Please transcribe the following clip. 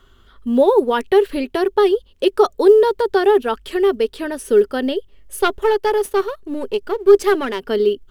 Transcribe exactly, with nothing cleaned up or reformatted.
ମୋ water filter ପାଇଁ ଏକ ଉନ୍ନତତର ରକ୍ଷଣାବେକ୍ଷଣ ଶୁଳ୍କ ନେଇ ସଫଳତାର ସହ ମୁଁ ଏକ ବୁଝାମଣା କଲି।